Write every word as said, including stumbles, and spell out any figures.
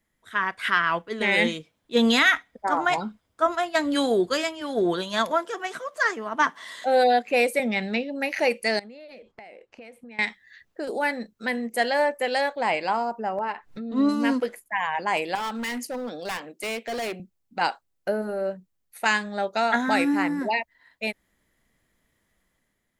คาเท้าไปเลนะยอย่างเงี้ยหรอก็ไม่ก็ไม่ยังอยู่ก็ยังอยู่อะไรเงี้ยอ้วนก็ไม่เข้าใจว่าแบบเออเคสอย่างนั้นไม่ไม่เคยเจอนี่แต่เคสเนี้ยคืออ้วนมันจะเลิกจะเลิกหลายรอบแล้วอะอืมอืมมาปรึกษาหลายรอบมากช่วงหลังๆเจ๊ก็เลยแบบเออฟังแล้วก็อ่ปล่อยผ่านเพาราะว่า